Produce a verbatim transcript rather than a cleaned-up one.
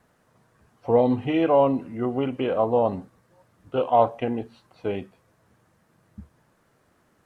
"From here on you will be alone," the alchemist said.